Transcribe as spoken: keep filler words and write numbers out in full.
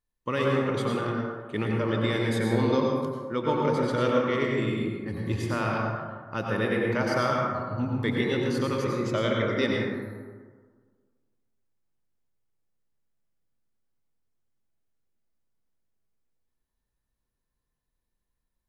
Por ahí una persona que no está metida en ese mundo lo compra sin saber lo que es y empieza a tener en casa un pequeño tesoro sin saber que lo tiene.